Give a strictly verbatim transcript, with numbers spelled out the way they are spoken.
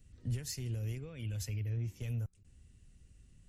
Yo sí lo digo y lo seguiré diciendo.